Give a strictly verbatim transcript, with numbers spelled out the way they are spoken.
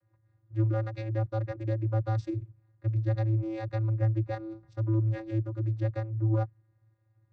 Jumlah anak yang didaftarkan tidak dibatasi. Kebijakan ini akan menggantikan sebelumnya, yaitu kebijakan dua